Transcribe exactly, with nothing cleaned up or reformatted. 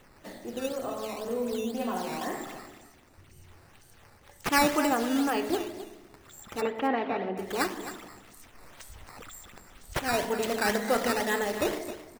ഇത് ഒരു മീഡിയം അളവാണ്. ചായപ്പൊടി നന്നായിട്ട് കലക്കാനായിട്ട് അനുവദിക്കുക. ചായപ്പൊടിയുടെ കടുപ്പൊക്കെ ഇളകാനായിട്ട്